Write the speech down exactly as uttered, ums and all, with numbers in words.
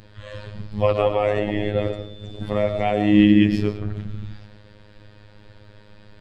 Bota a barreira pra cá, isso.